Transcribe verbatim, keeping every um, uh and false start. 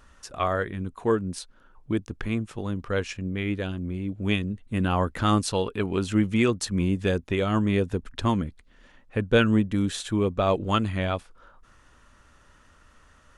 are in accordance with the painful impression made on me when, in our council, it was revealed to me that the Army of the Potomac had been reduced to about one half